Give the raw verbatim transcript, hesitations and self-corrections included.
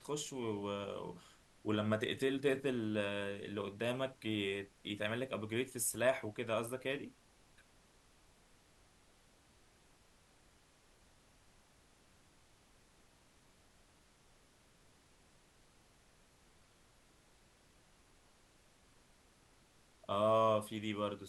تخش و... و... ولما تقتل تقتل آه، اللي قدامك ي- يتعمل لك ابجريد في السلاح وكده، قصدك هي دي؟ اه، في دي برضه.